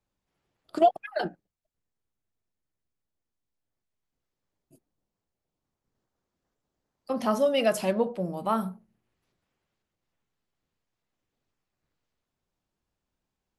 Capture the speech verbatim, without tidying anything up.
그러면 그럼 다솜이가 잘못 본 거다?